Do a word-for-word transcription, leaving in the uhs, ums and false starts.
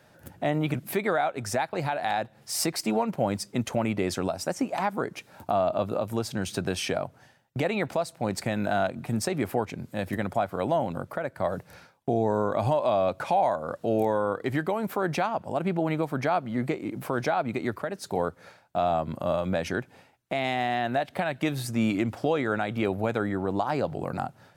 And you can figure out exactly how to add sixty-one points in twenty days or less. That's the average uh, of, of listeners to this show. Getting your Plus points can uh, can save you a fortune if you're going to apply for a loan or a credit card or a, ho- a car, or if you're going for a job. A lot of people, when you go for a job, you get for a job, you get your credit score um, uh, measured, and that kind of gives the employer an idea of whether you're reliable or not.